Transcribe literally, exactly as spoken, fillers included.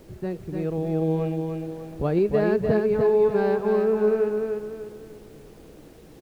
يستكبرون وإذا سمعوا ما أنزل